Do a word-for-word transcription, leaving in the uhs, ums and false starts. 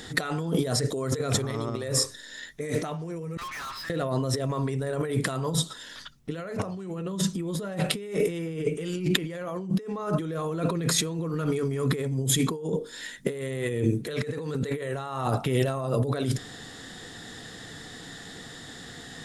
americano y hace covers de canciones en Ah, inglés. Eh, está muy bueno lo que hace, la banda se llama Midnight Americanos. Y la verdad que están muy buenos. Y vos sabés que eh, él quería grabar un tema, yo le hago la conexión con un amigo mío que es músico, eh, que el que te comenté que era, que era vocalista